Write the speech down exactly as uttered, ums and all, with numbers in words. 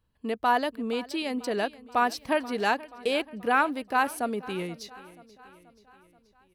नेपालक मेची अञ्चलक पाँचथर जिलाक एक ग्राम विकास समिति अछि।